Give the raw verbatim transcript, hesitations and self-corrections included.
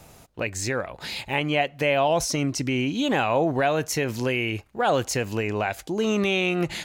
like zero. And yet they all seem to be, you know, relatively, relatively left-leaning.